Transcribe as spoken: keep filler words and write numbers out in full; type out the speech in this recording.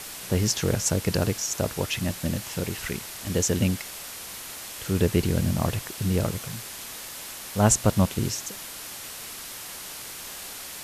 the history of psychedelics, start watching at minute thirty-three. And there's a link to the video in, an article, in the article. Last but not least,